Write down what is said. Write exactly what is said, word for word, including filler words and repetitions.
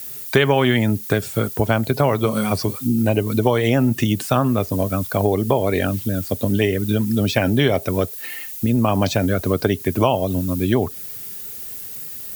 Det var ju inte för, på femtiotalet, då, alltså, när det, det var ju en tidsanda som var ganska hållbar egentligen, så att de levde, de, de kände ju att det var ett, min mamma kände ju att det var ett riktigt val hon hade gjort.